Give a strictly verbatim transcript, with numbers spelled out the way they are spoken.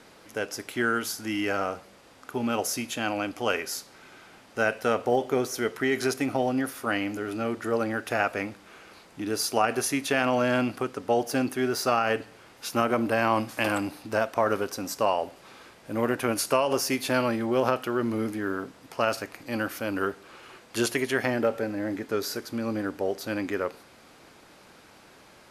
that secures the uh, cool metal C-channel in place. That uh, bolt goes through a pre-existing hole in your frame. There's no drilling or tapping. You just slide the C-channel in, put the bolts in through the side, snug them down, and that part of it's installed. In order to install the C-channel, you will have to remove your plastic inner fender just to get your hand up in there and get those six millimeter bolts in and get a